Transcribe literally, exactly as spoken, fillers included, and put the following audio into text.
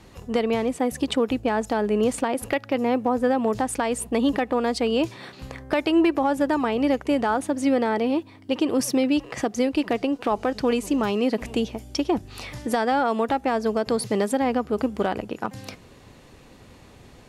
दरमियाने size की छोटी प्याज डाल देनी है। स्लाइस कट करना है, बहुत ज़्यादा मोटा स्लाइस नहीं कट होना चाहिए। कटिंग भी बहुत ज़्यादा मायने रखती है। दाल सब्ज़ी बना रहे हैं लेकिन उसमें भी सब्जियों की कटिंग प्रॉपर थोड़ी सी मायने रखती है, ठीक है। ज़्यादा मोटा प्याज होगा तो उसमें नज़र आएगा क्योंकि बुरा लगेगा।